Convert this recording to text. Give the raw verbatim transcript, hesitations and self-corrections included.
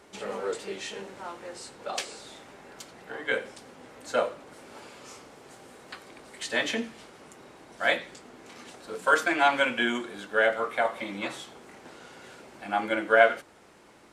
internal rotation valgus. valgus. Very good. So, extension, right? So the first thing I'm going to do is grab her calcaneus, and I'm going to grab it